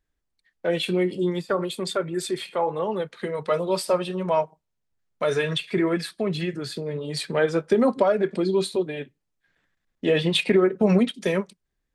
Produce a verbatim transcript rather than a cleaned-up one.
A gente não- inicialmente não sabia se ia ficar ou não, né? Porque meu pai não gostava de animal. Mas a gente criou ele escondido, assim, no início. Mas até meu pai depois gostou dele. E a gente criou ele por muito tempo.